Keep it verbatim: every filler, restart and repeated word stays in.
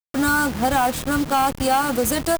घर आश्रम का किया विजिट।